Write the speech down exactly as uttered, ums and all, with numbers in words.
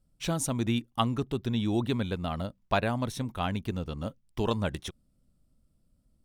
രക്ഷാസമിതി അംഗത്വത്തിന് യോഗ്യമല്ലെന്നാണ് പരാമർശം കാണിക്കുന്നതെന്ന് തുറന്നടിച്ചു